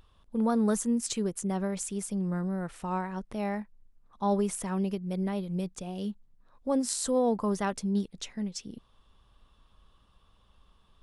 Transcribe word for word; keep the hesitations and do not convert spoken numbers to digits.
When one listens to its never-ceasing murmur far out there, always sounding at midnight and midday, one's soul goes out to meet eternity.